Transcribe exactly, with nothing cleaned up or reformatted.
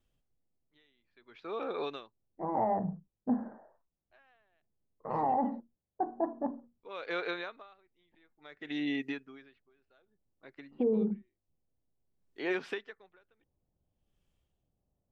E aí, você gostou ou não? É, É. é. Pô, eu, eu me amarro em ver como é que ele deduz as coisas, sabe? Como é que ele Sim. descobre. Eu sei que é completamente.